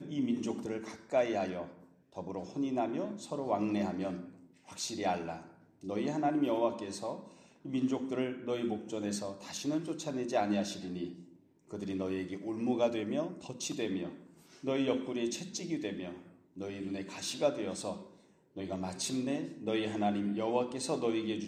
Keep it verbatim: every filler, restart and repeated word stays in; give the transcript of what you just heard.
이 민족들을 가까이 하여 더불어 혼인하며 서로 왕래하면 확실히 알라. 너희 하나님 여호와께서 이 민족들을 너희 목전에서 다시는 쫓아내지 아니하시리니 그들이 너희에게 올무가 되며 덫이 되며 너희 옆구리에 채찍이 되며 너희 눈에 가시가 되어서 너희가 마침내 너희 하나님 여호와께서 너희에게